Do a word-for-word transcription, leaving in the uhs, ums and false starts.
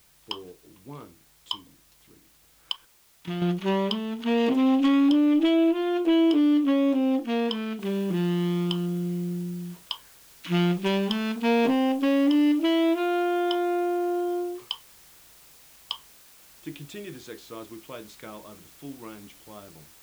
four, one, two, three. To continue this exercise, we play the scale over the full range playable.